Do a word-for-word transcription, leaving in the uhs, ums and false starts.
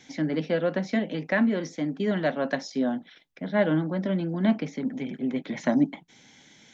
del eje de rotación, el cambio del sentido en la rotación. Qué raro, no encuentro ninguna que se, de, el desplazamiento.